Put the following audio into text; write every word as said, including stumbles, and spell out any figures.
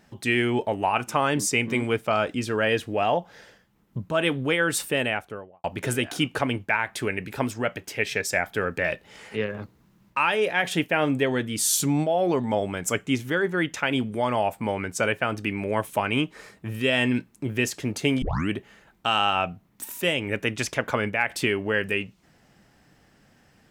do a lot of times. Same thing with uh, Issa-Rae as well. But it wears thin after a while because they yeah. keep coming back to it and it becomes repetitious after a bit. Yeah. I actually found there were these smaller moments, like these very, very tiny one-off moments that I found to be more funny than this continued uh, thing that they just kept coming back to where they